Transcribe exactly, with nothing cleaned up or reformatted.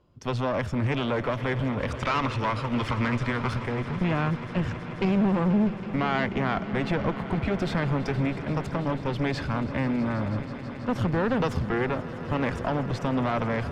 Het was wel echt een hele leuke aflevering. We hebben echt tranen gelachen om de fragmenten die we hebben gekeken. Ja, echt enorm. Maar ja, weet je, ook computers zijn gewoon techniek en dat kan ook wel eens misgaan. En uh, dat gebeurde. Dat gebeurde. Gewoon echt allemaal bestanden waren weg.